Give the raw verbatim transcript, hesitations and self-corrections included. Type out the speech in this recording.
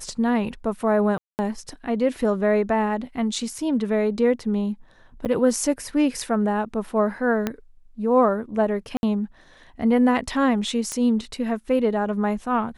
Last night, before I went west, I did feel very bad, and she seemed very dear to me, but it was six weeks from that before her, your letter came, and in that time she seemed to have faded out of my thoughts.